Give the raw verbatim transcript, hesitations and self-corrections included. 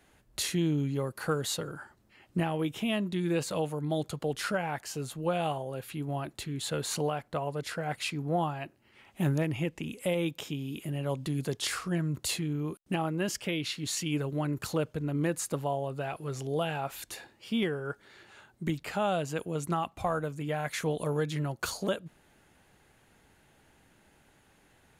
to your cursor. Now we can do this over multiple tracks as well if you want to. So select all the tracks you want and then hit the A key and it'll do the trim to. Now in this case you see the one clip in the midst of all of that was left here because it was not part of the actual original clip.